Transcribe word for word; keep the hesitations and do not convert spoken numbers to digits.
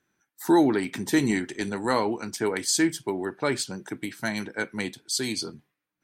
Frawley continued in the role until a suitable replacement could be found at mid-season.